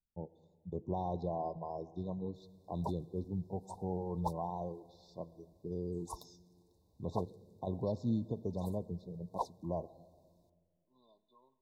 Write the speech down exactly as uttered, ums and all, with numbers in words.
de playa, más, digamos, ambientes un poco nevados, ambientes, no sé, algo así que te llame la atención en particular. Mira, yo